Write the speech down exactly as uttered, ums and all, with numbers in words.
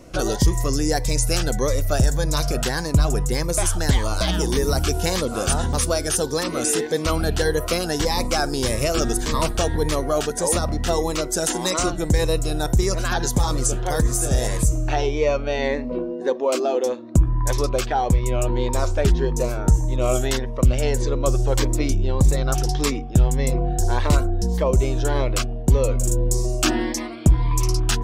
Look, truthfully, I can't stand her, bro. If I ever knock her down, and I would damage this dismantle her. I get lit like a candle does. My swagger so glamorous, sipping on the dirty Fanta. Yeah, I got me a hell of us. I don't fuck with no robots. I'll be pulling up tussle next, looking better than I feel. I just buy me some Percocets. Hey, yeah, man, it's that boy Loda. That's what they call me, you know what I mean? I stay dripped down, you know what I mean? From the head to the motherfucking feet, you know what I'm saying? I'm complete, you know what I mean? Uh huh. Codeine drowning. Look.